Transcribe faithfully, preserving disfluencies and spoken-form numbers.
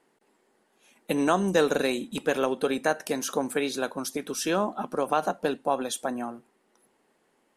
En nom del Rei i per l'autoritat que ens conferix la Constitució aprovada pel poble espanyol.